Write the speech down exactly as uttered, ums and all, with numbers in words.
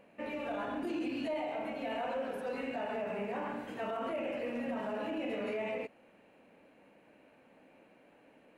ஒரு அன்பு இல்லை அப்படின்னு யாராவது சொல்லியிருக்காங்க அப்படின்னா நான் வந்த இடத்துல இருந்து நான் வரலைங்க. இந்த விளையாட்டு